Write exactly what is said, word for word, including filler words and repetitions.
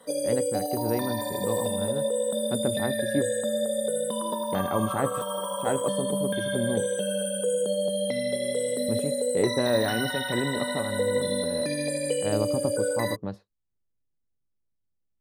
عينك مركزه دايما في اضاءه معينه، فانت مش عارف تسيبه يعني، او مش عارف مش عارف اصلا تخرج تشوف النور. ماشي، يعني انت يعني مثلا كلمني اكتر عن علاقاتك واصحابك مثلا.